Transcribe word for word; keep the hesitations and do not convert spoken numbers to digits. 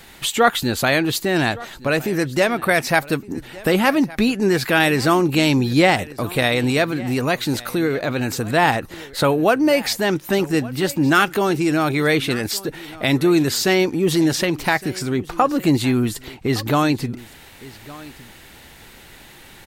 obstructionist. I understand that. But I think the Democrats have to, they haven't beaten this guy at his own game yet, okay? And the evidence, the election is clear evidence of that. So what makes them think that just not going to the inauguration and st- and doing the same, using the same tactics that the Republicans used is going to...